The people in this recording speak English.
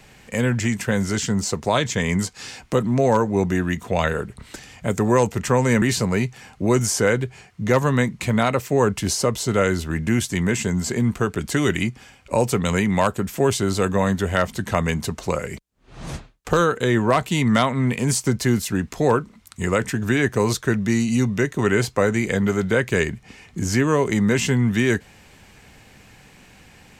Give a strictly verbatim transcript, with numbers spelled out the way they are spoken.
energy transition supply chains, but more will be required. At the World Petroleum recently, Woods said government cannot afford to subsidize reduced emissions in perpetuity. Ultimately, market forces are going to have to come into play. Per a Rocky Mountain Institute's report, electric vehicles could be ubiquitous by the end of the decade. Zero-emission vehicles